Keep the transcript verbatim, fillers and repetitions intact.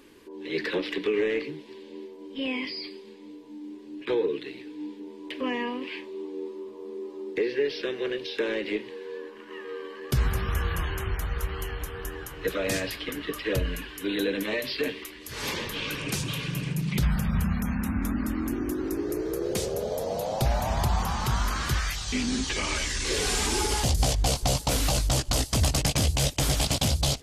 Are you comfortable, Reagan? Yes. How old are you? Twelve. Is there someone inside you? If I ask him to tell me, will you let him answer? In time.